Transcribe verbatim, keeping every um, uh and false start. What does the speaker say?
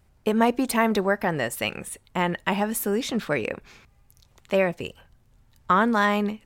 It might be time to work on those things, and I have a solution for you. Therapy. Online